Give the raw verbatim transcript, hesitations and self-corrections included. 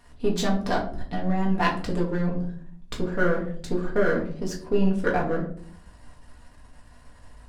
He jumped up and ran back to the room, to her, to her, his queen forever.